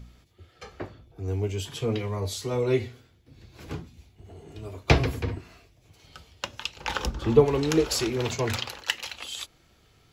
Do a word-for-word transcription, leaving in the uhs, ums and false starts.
And then we'll just turn it around slowly. Another cuff. So you don't want to mix it, you want to try and